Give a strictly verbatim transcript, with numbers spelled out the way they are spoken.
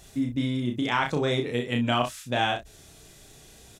the the, the accolade enough that